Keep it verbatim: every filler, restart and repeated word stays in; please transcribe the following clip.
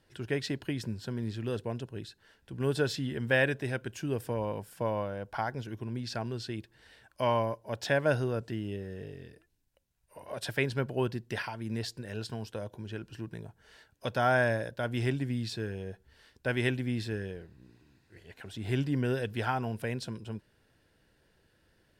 Du skal ikke se prisen som en isoleret sponsorpris. Du bliver nødt til at sige, hvad er det, det her betyder for, for parkens økonomi samlet set. Og, og tage, hvad hedder det, og tage fans med på rådet, det, det har vi næsten alle sådan nogle større kommercielle beslutninger. Og der er, der er vi heldigvis, der er vi heldigvis, jeg kan du sige, heldige med, at vi har nogle fans, som, som